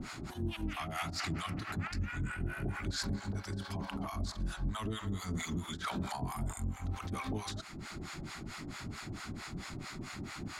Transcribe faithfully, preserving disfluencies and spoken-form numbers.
I'm asking not to continue listening to this podcast. Not only will you lose your mind, but you'll also